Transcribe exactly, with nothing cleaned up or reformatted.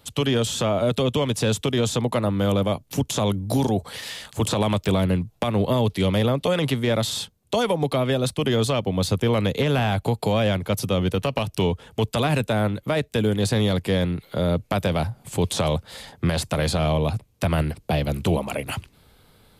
studiossa, tuomitsee studiossa mukanamme oleva futsal-guru, futsal-ammattilainen Panu Autio. Meillä on toinenkin vieras toivon mukaan vielä studioon saapumassa. Tilanne elää koko ajan, katsotaan mitä tapahtuu. Mutta lähdetään väittelyyn ja sen jälkeen ö, pätevä futsal-mestari saa olla tämän päivän tuomarina.